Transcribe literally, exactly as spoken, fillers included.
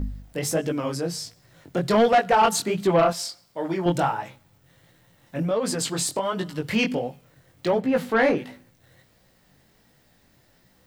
they said to Moses, "but don't let God speak to us, or we will die." And Moses responded to the people, "Don't be afraid.